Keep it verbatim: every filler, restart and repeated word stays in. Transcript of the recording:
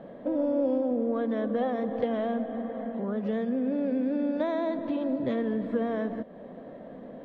ونباتا وجنات ألفافا